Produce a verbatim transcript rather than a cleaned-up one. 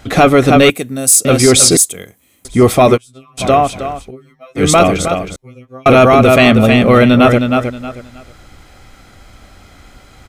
Cover the nakedness of your sister, your father's daughter, your mother's daughter, brought up in the family or in another.